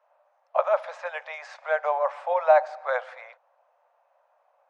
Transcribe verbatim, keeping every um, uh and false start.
Other facilities spread over four lakh square feet